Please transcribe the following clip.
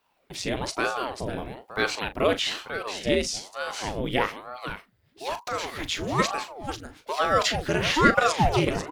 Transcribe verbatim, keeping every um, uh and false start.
Всем осталось, да? Пошли прочь. Здесь. О, я. Я тоже хочу. Можно? Можно? Очень хорошо.